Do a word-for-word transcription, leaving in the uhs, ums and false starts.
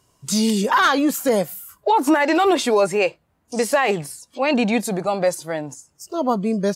D, ah, you safe. What? I did not know she was here. Besides, when did you two become best friends? It's not about being best